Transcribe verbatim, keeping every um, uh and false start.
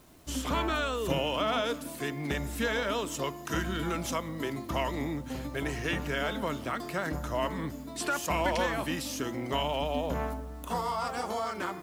Fremad! For at finde en fjer så gylden som en konge. Men helt ærligt, hvor langt kan han komme? Stop, så beklager. Vi synger.